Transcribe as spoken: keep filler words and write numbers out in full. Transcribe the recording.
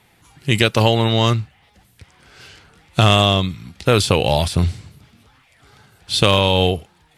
He got the hole in one. Um, that was so awesome. So